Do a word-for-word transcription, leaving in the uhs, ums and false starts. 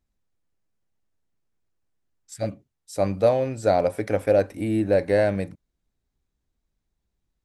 سان سان داونز على فكرة فرقة تقيلة جامد.